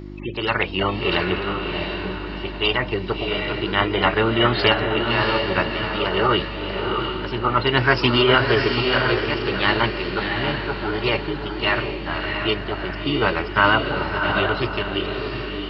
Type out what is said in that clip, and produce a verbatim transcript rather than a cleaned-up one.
de que la región el año se espera que el documento final de la reunión sea publicado durante el día de hoy. Las informaciones recibidas desde Costa Rica señalan que el documento podría criticar la reciente ofensiva lanzada por los guerrilleros izquierdistas